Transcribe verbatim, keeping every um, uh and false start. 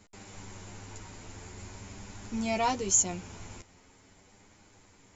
не радуйся